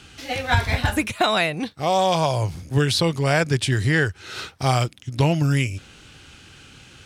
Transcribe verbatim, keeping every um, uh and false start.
Hey, Rocker. How's it going? Oh, we're so glad that you're here. Uh, Lo Marie.